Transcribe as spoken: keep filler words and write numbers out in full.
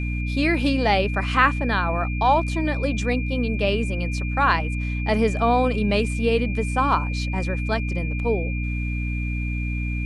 Here he lay for half an hour, alternately drinking and gazing in surprise at his own emaciated visage as reflected in the pool.